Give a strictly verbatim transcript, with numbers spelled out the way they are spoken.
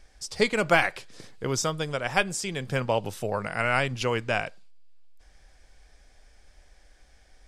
was taken aback. It was something that I hadn't seen in pinball before, and I enjoyed that.